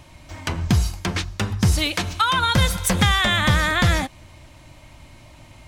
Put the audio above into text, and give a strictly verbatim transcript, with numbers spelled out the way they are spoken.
See, all of this time